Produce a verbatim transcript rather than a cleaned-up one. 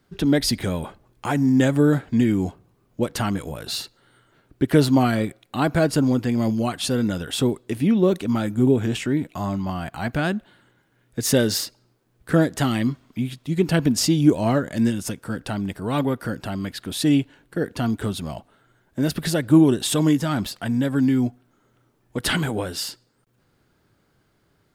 to Mexico, I never knew what time it was because my iPad said one thing and my watch said another. So if you look at my Google history on my iPad, it says current time. You, you can type in C U R and then it's like current time Nicaragua, current time Mexico City, current time Cozumel. And that's because I Googled it so many times. I never knew what time it was.